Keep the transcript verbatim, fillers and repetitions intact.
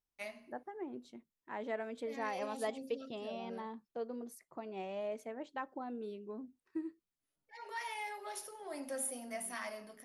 É, Exatamente. Ah, geralmente já é é, eu uma acho cidade muito bacana. pequena, todo mundo se conhece, aí vai estudar com um amigo. Eu gosto muito, assim, dessa área